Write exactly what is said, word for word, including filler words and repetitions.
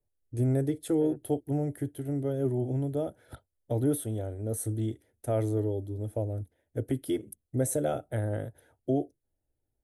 Dinledikçe o Evet. toplumun, kültürün böyle ruhunu da alıyorsun yani, nasıl bir tarzları olduğunu falan. Ya peki mesela e, o